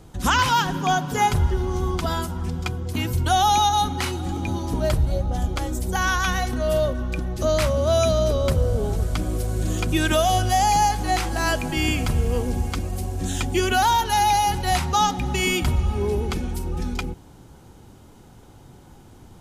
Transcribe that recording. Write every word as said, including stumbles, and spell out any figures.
How I for take to am if no be you wait by my side, oh, oh, oh. You don't let them love me, oh. You don't let them mock me, oh.